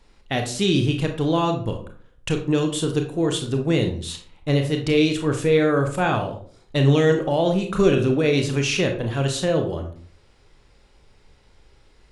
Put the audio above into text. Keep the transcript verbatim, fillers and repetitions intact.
At sea he kept a logbook, took notes of the course of the winds, and if the days were fair or foul, and learned all he could of the ways of a ship and how to sail one.